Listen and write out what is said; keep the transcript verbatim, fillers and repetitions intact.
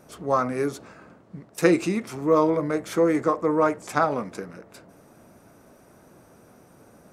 One is take each role and make sure you got the right talent in it.